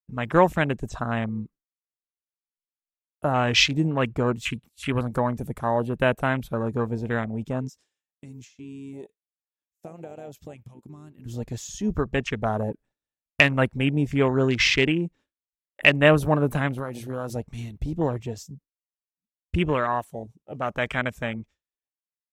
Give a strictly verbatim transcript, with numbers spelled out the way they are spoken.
My girlfriend at the time, uh, she didn't like go to, she, she wasn't going to the college at that time, so I like go visit her on weekends. And she found out I was playing Pokemon and was like a super bitch about it and like made me feel really shitty. And that was one of the times where I just realized like, man, people are just, people are awful about that kind of thing.